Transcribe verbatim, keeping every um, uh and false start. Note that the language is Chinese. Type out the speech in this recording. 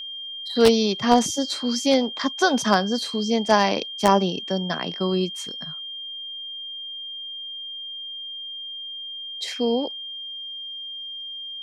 所以它是出现，它正常是出现在家里的哪一个位置呢？厨